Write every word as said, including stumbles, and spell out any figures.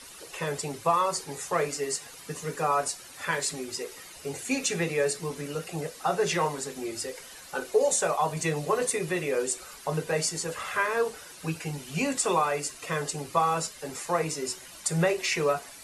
counting bars and phrases with regards house music. In future videos, we'll be looking at other genres of music, and also I'll be doing one or two videos on the basis of how we can utilize counting bars and phrases to make sure